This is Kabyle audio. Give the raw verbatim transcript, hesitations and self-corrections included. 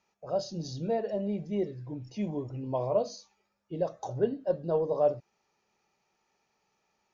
Ɣas nezmer ad nidir deg umtiweg n Meɣres, ilaq qbel ad d-naweḍ ɣer da.